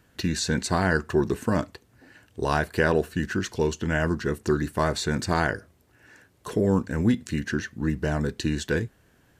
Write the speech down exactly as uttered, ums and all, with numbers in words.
two cents higher toward the front. Live cattle futures closed an average of thirty-five cents higher. Corn and wheat futures rebounded Tuesday.